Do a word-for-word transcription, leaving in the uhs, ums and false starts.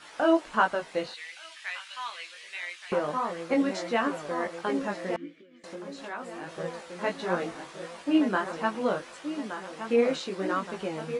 Oh, Papa Fisher, cried Polly with a merry peal, in which Jasper, uncovered from the Strauss effort, had joined. We must have looked. Here she went off again.